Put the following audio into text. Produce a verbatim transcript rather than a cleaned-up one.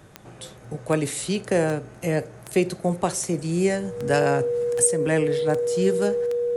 O Qualifica é feito com parceria da Assembleia Legislativa